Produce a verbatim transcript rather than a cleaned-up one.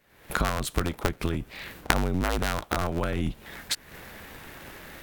cars pretty quickly, and we made our, our way